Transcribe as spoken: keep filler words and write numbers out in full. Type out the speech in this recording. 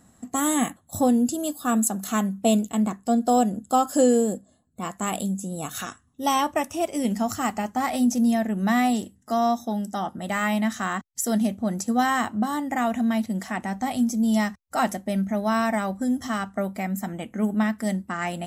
Data คนที่มีความสำคัญเป็นอันดับต้นๆก็คือ Data Engineer ค่ะแล้วประเทศอื่นเขาขาด Data Engineer หรือไม่ก็คงตอบไม่ได้นะคะส่วนเหตุผลที่ว่าบ้านเราทำไมถึงขาด Data Engineer ก็อาจจะเป็นเพราะว่าเราพึ่งพาโปรแกรมสำเร็จรูปมากเกินไปใน